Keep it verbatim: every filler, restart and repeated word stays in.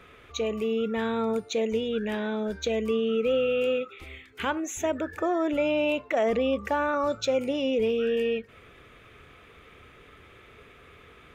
चली नाव चली नाव चली रे, हम सबको लेकर गाँव चली रे।